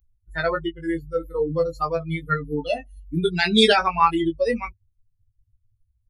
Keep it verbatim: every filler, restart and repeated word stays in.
கரவட்டி பிரதேசத்தில் இருக்கிற ஒவ்வொரு சவர் நீர்கள் கூட இன்று நன்னீராக மாறி இருப்பதை